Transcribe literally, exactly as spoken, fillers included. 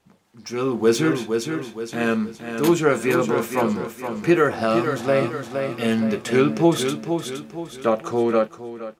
Drill Wizard, Wizard, Wizard. Um, um, those are available from, from Peter Helmsley in the toolpost dot co dot uk.